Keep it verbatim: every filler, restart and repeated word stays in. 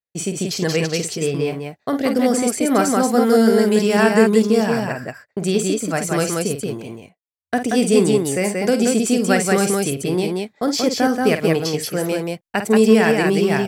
десятичного исчисления. Он придумал систему, основанную на мириады-миллиардах, десять в восьмой степени. От единицы до десяти в восьмой степени он считал первыми числами, от мириады-миллиардов